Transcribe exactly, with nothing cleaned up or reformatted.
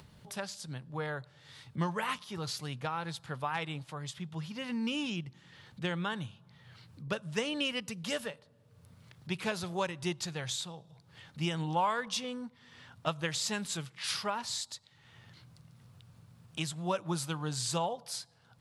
Testament, where miraculously God is providing for his people. He didn't need their money, but they needed to give it because of what it did to their soul. The enlarging of their sense of trust is what was the result